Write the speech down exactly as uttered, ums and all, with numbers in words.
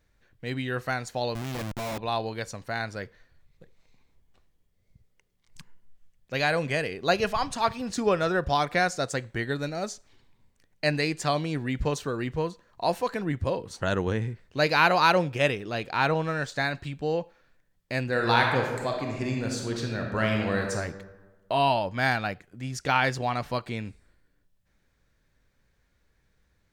maybe your fans follow me and blah, blah, blah. We'll get some fans. Like, like, like, I don't get it. Like, if I'm talking to another podcast that's, like, bigger than us and they tell me repost for a repost, I'll fucking repost. Right away. Like, I don't, I don't get it. Like, I don't understand people and their lack of fucking hitting the switch in their brain where it's like, oh, man, like, these guys want to fucking...